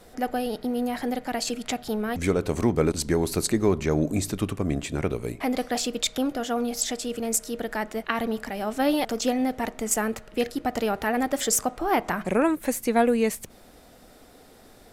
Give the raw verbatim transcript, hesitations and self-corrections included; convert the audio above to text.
Podległej imienia Henryka Rasiewicza-Kima. Wioleta Wróbel z Białostockiego Oddziału Instytutu Pamięci Narodowej. Henryk Rasiewicz-Kim to żołnierz trzeciej Wileńskiej Brygady Armii Krajowej, to dzielny partyzant, wielki patriota, ale nade wszystko poeta. Rolą festiwalu jest